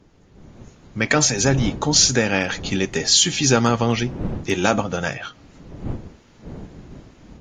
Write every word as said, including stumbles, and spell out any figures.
Mais quand ses alliés considérèrent qu'il était suffisamment vengé, ils l'abandonnèrent.